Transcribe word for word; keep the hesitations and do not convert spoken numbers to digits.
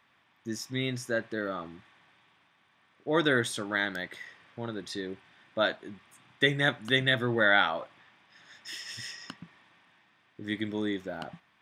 This means that they're um, or they're ceramic, one of the two, but they never they never wear out. If you can believe that.